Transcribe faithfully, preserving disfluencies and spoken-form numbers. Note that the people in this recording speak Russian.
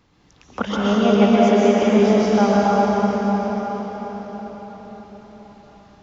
Упражнения для тазобедренных суставов.